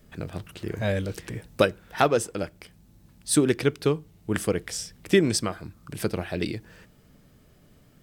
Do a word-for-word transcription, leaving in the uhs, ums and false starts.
احنا بحلقة اليوم هلا كتير. طيب حاب اسالك سوق الكريبتو والفوركس كتير بنسمعهم بالفتره الحاليه،